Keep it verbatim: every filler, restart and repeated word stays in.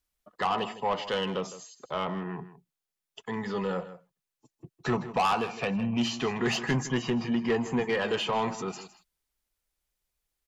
gar nicht vorstellen, dass ähm, irgendwie so eine globale Vernichtung durch künstliche Intelligenz eine reelle Chance ist.